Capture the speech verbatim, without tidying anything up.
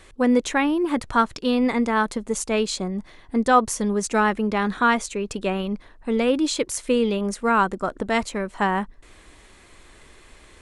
When the train had puffed in and out of the station, and Dobson was driving down High Street again, her ladyship's feelings rather got the better of her.